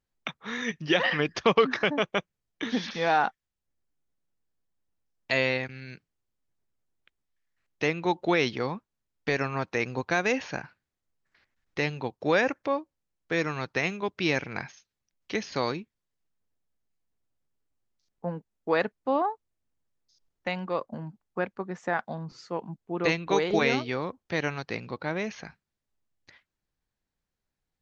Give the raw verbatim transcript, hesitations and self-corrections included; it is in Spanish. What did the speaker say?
Ya me toca. Ya. Em, tengo cuello, pero no tengo cabeza. Tengo cuerpo, pero no tengo piernas. ¿Qué soy? Un cuerpo, tengo un cuerpo que sea un, so- un puro Tengo cuello. cuello, pero no tengo cabeza.